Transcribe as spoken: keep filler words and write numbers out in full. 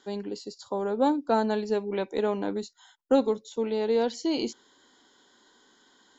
ინგლისის ცხოვრება, გაანალიზებულია პიროვნების როგორც სულიერი არსი, ისე